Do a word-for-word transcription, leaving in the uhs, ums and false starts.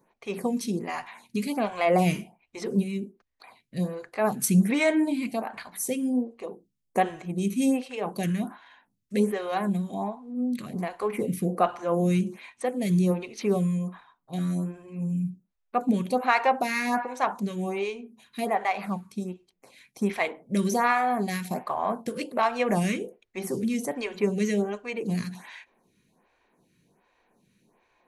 Thì không chỉ là những khách hàng lẻ lẻ, ví dụ như ờ, các bạn sinh viên hay các bạn học sinh kiểu cần thì đi thi khi nào cần đó. Bây giờ á, nó gọi là câu chuyện phổ cập rồi, rất là nhiều những trường ờ, cấp một cấp hai cấp ba cũng dhọc rồi, hay là đại học thì thì phải đầu ra là phải có tô ích bao nhiêu đấy. Ví dụ như rất nhiều trường bây giờ nó quy định là